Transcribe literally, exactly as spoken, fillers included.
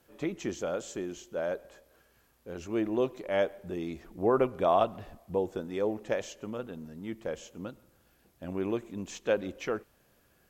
teaches us is that as we look at the Word of God, both in the Old Testament and the New Testament, and we look and study church,